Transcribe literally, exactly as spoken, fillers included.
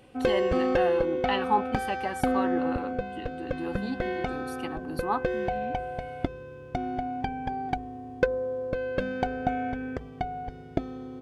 qu'elle euh, elle remplit sa casserole euh, de, de, de riz, de ce qu'elle a besoin. Mm-hmm.